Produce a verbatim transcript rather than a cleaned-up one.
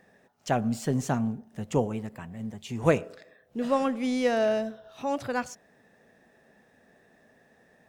在我们身上的作为的感恩的聚会。Nous voulons lui euh, rendre la